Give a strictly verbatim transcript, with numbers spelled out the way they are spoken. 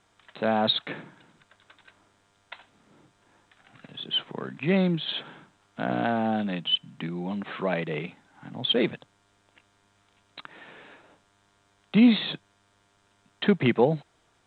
task. This is for James, and it's due on Friday, and I'll save it. These two people